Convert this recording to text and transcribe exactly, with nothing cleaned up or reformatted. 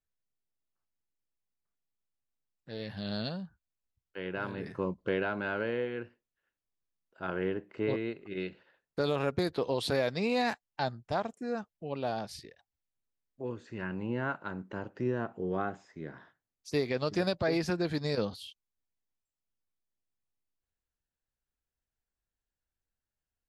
Ajá. Espérame, Dale. co- espérame, a ver, a ver O- qué. eh, Te lo repito, Oceanía, Antártida o la Asia. Oceanía, Antártida o Asia. Sí, que no tiene ¿Cierto? países definidos.